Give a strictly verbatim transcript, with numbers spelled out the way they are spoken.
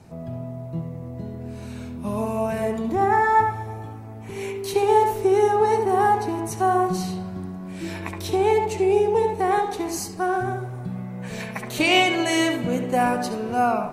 Oh, and I can't feel without your touch. I can't dream without your smile. I can't live without your love.